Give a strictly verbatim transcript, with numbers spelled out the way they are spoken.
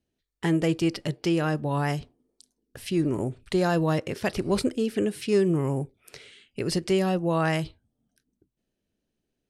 and they did a D I Y funeral. D I Y, in fact, it wasn't even a funeral. It was a D I Y